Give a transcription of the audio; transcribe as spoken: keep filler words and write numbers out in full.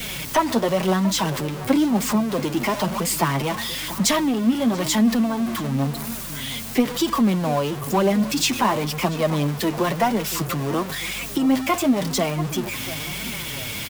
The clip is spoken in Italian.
tanto da aver lanciato il primo fondo dedicato a quest'area già nel millenovecentonovantuno. Per chi come noi vuole anticipare il cambiamento e guardare al futuro, i mercati emergenti